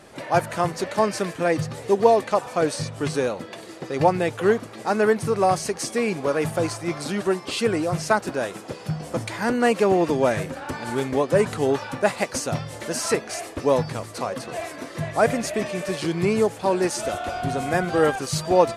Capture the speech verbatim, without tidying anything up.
I've come to contemplate the World Cup hosts Brazil. They won their group and they're into the last sixteen, where they face the exuberant Chile on Saturday. But can they go all the way and win what they call the Hexa, the sixth World Cup title? I've been speaking to Juninho Paulista, who's a member of the squad